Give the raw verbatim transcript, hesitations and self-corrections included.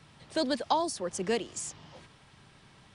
filled with all sorts of goodies.